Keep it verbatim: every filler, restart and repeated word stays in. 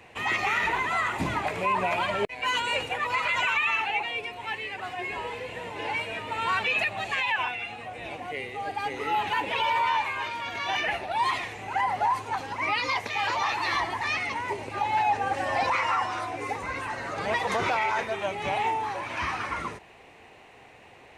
May na. Picture po tayo. Okay, okay. Mga kabataan na lang ka.